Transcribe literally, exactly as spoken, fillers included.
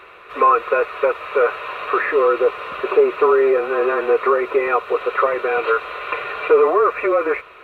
month. That's, that's uh, for sure, the, the K three and then the Drake amp with the tri-bounder. So there were a few other